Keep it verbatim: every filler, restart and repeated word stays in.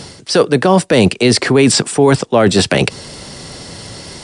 So the Gulf Bank is Kuwait's fourth largest bank.